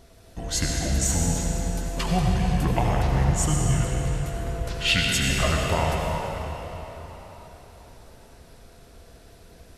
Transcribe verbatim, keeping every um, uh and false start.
有限公司创立于二零零三年，世纪开发。